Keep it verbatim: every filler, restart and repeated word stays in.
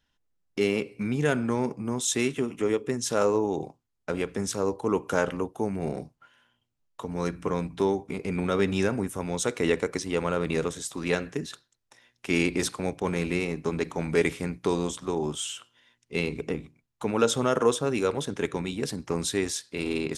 Eh, mira, no, no sé, yo, yo había pensado, había pensado colocarlo como, como de pronto e- en una avenida muy famosa que hay acá que se llama la Avenida de los Estudiantes, que es como ponerle donde convergen todos los, eh, eh, como la zona rosa, digamos, entre comillas. Entonces, eh,